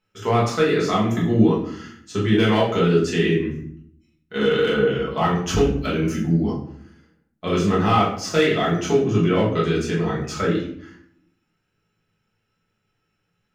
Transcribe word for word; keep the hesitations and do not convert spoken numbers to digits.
Hvis du har tre af samme figurer, så bliver den opgraderet til en øh, rang to af den figur. Og hvis man har tre rang to, så bliver det opgraderet til en rang tre.